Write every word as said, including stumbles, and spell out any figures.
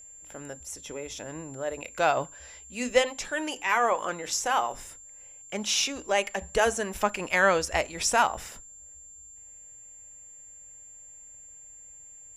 from the situation, letting it go, you then turn the arrow on yourself and shoot like a dozen fucking arrows at yourself.